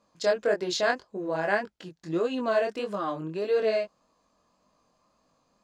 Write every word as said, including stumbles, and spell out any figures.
हिमाचल प्रदेशांत हुंवारान कितल्यो इमारती व्हांवन गेल्यो रे.